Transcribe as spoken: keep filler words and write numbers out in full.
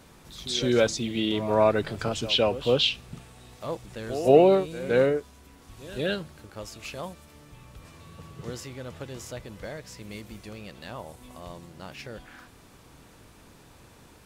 two S C V Marauder concussive shell push. Oh, there's or the... there, yeah. yeah, concussive shell. Where's he gonna put his second barracks? He may be doing it now. Um, not sure.